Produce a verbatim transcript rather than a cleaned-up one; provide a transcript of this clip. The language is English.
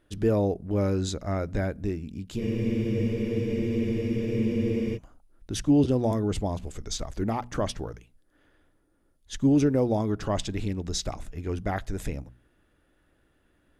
bill was uh, that the you can't, the school is no longer responsible for this stuff. They're not trustworthy. Schools are no longer trusted to handle this stuff. It goes back to the family.